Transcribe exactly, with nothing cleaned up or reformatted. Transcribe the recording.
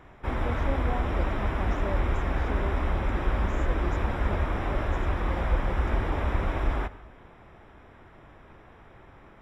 It also warned the town council essential maintenance service contract would expire later in January.